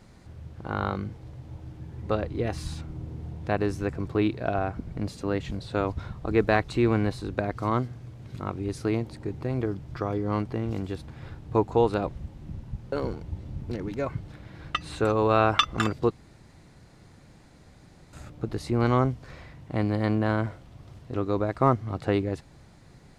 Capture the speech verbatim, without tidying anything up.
Um, but yes, that is the complete uh, installation. So I'll get back to you when this is back on. Obviously, it's a good thing to draw your own thing and just poke holes out. Boom. There we go. So uh, I'm gonna put put the sealant on, and then uh, it'll go back on. I'll tell you guys.